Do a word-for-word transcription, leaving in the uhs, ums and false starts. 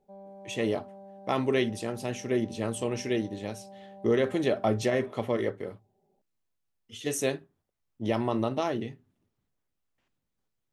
şey yap. Ben buraya gideceğim, sen şuraya gideceksin, sonra şuraya gideceğiz. Böyle yapınca acayip kafa yapıyor. İşlesin. Yanmandan daha iyi.